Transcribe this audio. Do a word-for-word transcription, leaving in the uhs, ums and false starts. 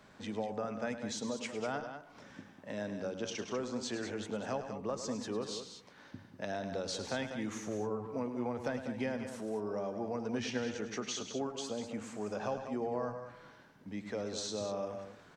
You've all done. Thank you so much for that. And uh, just your presence here has been a help and blessing to us. And uh, so thank you for, we want to thank you again for, uh, we're one of the missionaries our church supports. Thank you for the help you are, because uh,